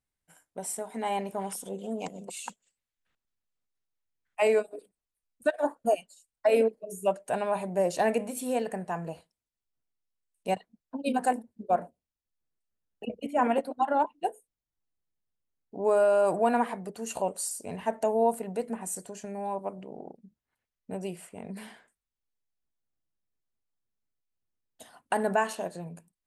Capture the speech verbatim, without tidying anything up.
بس احنا يعني كمصريين يعني مش. ايوه، بس انا ما بحبهاش. ايوه بالظبط، انا ما بحبهاش. انا جدتي هي اللي كانت عاملاها. يعني عمري ما اكلت من بره. جدتي عملته مره واحده و... وانا ما حبيتهوش خالص يعني، حتى وهو في البيت ما حسيتوش ان هو برضو نظيف يعني. انا بعشق الرنجة.